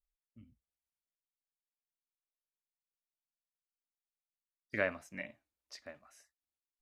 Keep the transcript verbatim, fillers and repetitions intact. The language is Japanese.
うん。違いますね。違います。